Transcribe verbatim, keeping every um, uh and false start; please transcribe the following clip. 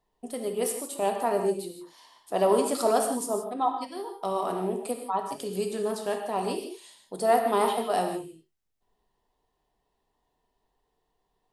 مونتي نجريسكو اتفرّجت على فيديو، فلو أنتِ خلاص مصممة وكده آه، أنا ممكن أبعت لِك الفيديو اللي أنا اتفرّجت عليه، وطلعت معايا حلوة أوي.